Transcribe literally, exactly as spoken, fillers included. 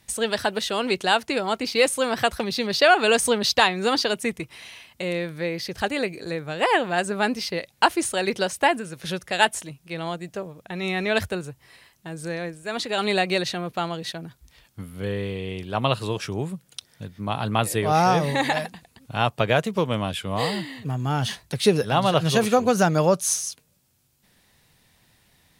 עשרים ואחת בשעון, והתלהבתי, ואמרתי שיהיה עשרים ואחת חמישים ושבע ולא עשרים ושתיים, זה מה שרציתי. וכשהתחלתי לברר, ואז הבנתי שאף ישראלית לא עשתה את זה, זה פשוט קרץ לי. כאילו, אמרתי, טוב, אני, אני הולכת על זה. אז זה מה שגרם לי להגיע לשם בפעם הראשונה. ולמה לחזור שוב? על מה זה יושב? אה, פגעתי פה במשהו, אה? ממש. תקשיב, אני חושב שקודם כל זה המרוץ...